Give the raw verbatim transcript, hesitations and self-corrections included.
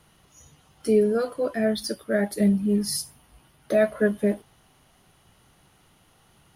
The local aristocrat in his decrepit